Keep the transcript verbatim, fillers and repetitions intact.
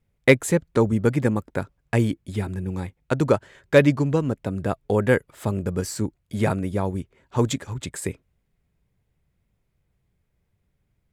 Accept ꯇꯧꯕꯤꯕꯒꯤꯗꯃꯛꯇ ꯑꯩ ꯌꯥꯝꯅ ꯅꯨꯡꯉꯥꯏ ꯑꯗꯨꯒ ꯀꯔꯤꯒꯨꯝꯕ ꯃꯇꯝꯗ ꯑꯣꯔꯗꯔ ꯐꯪꯗꯕꯁꯨ ꯌꯥꯝꯅ ꯌꯥꯎꯏ ꯍꯧꯖꯤꯛ ꯍꯧꯖꯤꯛꯁꯦ꯫